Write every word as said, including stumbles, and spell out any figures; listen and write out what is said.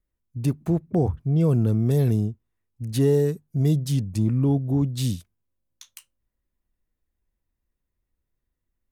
di púpọ̀ ní ọ̀nà mẹ́rin jẹ́ méjìdínlógójì.